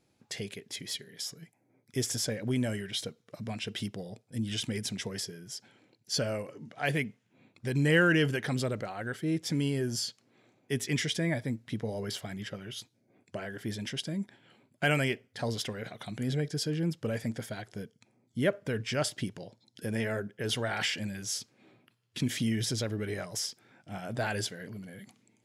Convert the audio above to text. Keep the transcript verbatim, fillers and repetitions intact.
take it too seriously, is to say, we know you're just a, a bunch of people and you just made some choices. So I think the narrative that comes out of biography to me is, it's interesting. I think people always find each other's biographies interesting. I don't think it tells a story of how companies make decisions, but I think the fact that, yep, they're just people and they are as rash and as confused as everybody else, uh, that is very illuminating.